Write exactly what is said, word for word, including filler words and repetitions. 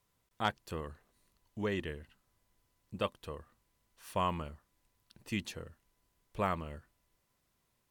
actor, waiter, doctor, farmer, teacher, plumber.